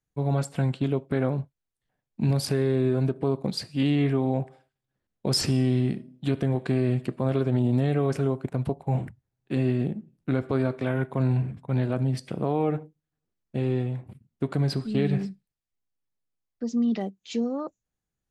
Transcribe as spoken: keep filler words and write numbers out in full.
un poco más tranquilo, pero no sé dónde puedo conseguir o, o si yo tengo que, que ponerle de mi dinero. Es algo que tampoco eh, lo he podido aclarar con, con el administrador. Eh, ¿tú qué me sugieres? Mm, pues mira, yo